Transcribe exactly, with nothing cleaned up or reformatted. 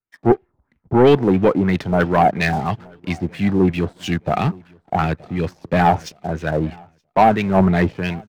Broadly, what you need to know right now is if you leave your super uh, to your spouse as a binding nomination